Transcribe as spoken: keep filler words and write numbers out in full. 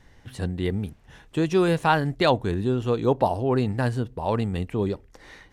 成怜悯，所以就会发生吊诡的，就是说有保护令，但是保护令没作用。